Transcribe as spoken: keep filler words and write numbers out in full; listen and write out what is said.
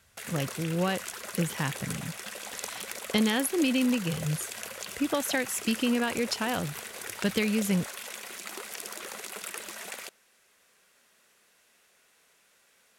Like, what is happening? And as the meeting begins, people start speaking about your child, but they're using